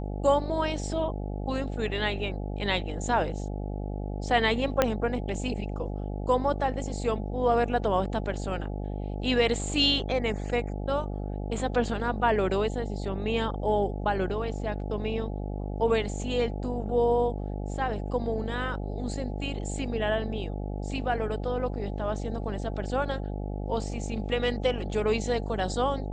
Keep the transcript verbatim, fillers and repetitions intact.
¿Cómo eso pudo influir en alguien, en alguien, ¿sabes? O sea, en alguien, por ejemplo, en específico. ¿Cómo tal decisión pudo haberla tomado esta persona? Y ver si en efecto esa persona valoró esa decisión mía o valoró ese acto mío, o ver si él tuvo, ¿sabes? Como una, un sentir similar al mío. Si valoró todo lo que yo estaba haciendo con esa persona o si simplemente yo lo hice de corazón